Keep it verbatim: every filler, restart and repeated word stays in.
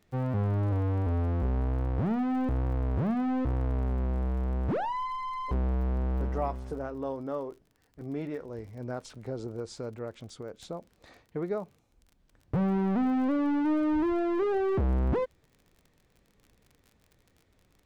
It drops to that low note immediately, and that's because of this uh, direction switch. So here we go.